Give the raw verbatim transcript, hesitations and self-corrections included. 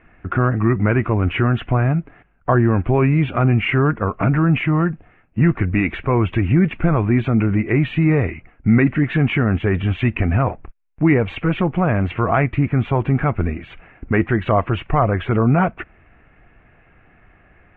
Your current group medical insurance plan? Are your employees uninsured or underinsured? You could be exposed to huge penalties under the A C A. Matrix Insurance Agency can help. We have special plans for I T consulting companies. Matrix offers products that are not